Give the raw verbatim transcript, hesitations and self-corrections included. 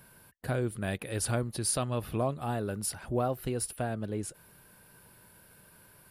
Cove Neck is home to some of Long Island's wealthiest families.